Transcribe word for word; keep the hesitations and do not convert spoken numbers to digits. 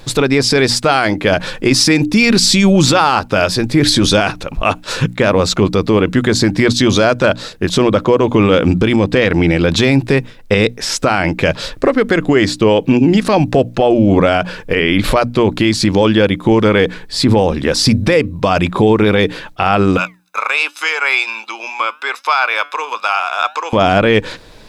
Mostra di essere stanca e sentirsi usata, sentirsi usata, ma caro ascoltatore, più che sentirsi usata, sono d'accordo col primo termine, la gente è stanca. Proprio per questo mi fa un po' paura eh, il fatto che si voglia ricorrere, si voglia, si debba ricorrere al referendum per fare approva- approvare